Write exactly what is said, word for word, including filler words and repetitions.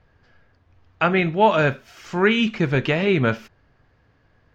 I mean, what a freak of a game. A